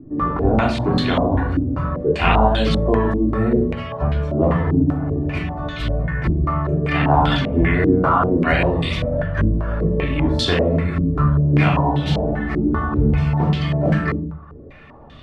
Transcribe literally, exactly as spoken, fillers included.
Last was gone, the ties folded, and I'm here, I'm ready, and you say no.